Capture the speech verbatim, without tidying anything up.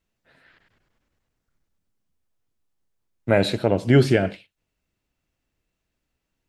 ماشي خلاص، ديوس يعني.